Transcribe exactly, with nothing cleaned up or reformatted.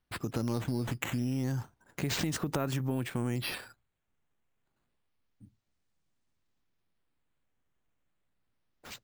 escutando umas musiquinhas. O que você tem escutado de bom ultimamente?